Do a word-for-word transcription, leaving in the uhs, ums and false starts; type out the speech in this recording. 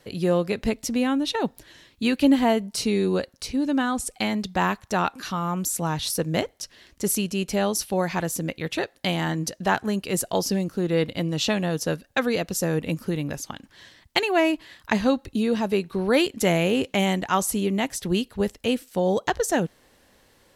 you'll get picked to be on the show. You can head to to the mouse and back dot com slash submit to see details for how to submit your trip. And that link is also included in the show notes of every episode, including this one. Anyway, I hope you have a great day, and I'll see you next week with a full episode.